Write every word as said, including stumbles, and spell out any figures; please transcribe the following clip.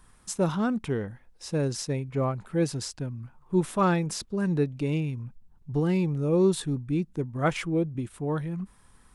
It's the hunter, says Saint John Chrysostom, who finds splendid game, blame those who beat the brushwood before him?